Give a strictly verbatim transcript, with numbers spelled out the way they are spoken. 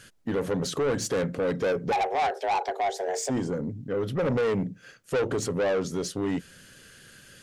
you know, from a scoring standpoint, that, that it was throughout the course of the season. You know, it's been a main focus of ours this week.